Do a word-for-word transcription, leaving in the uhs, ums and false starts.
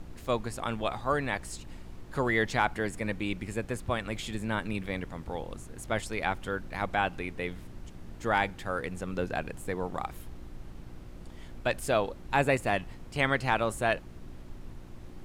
focus on what her next career chapter is going to be, because at this point, like, she does not need Vanderpump Rules, especially after how badly they've dragged her in some of those edits. They were rough. But so, as I said, Tamra Tattleset